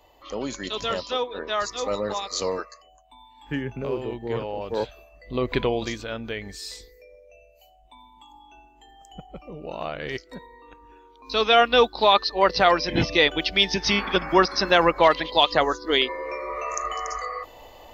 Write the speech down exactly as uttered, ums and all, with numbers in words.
You always read so the there's no, there are no I plots. Zork. You know oh god. Look at all these endings. Why? So there are no clocks or towers in this game, which means it's even worse in that regard than Clock Tower three.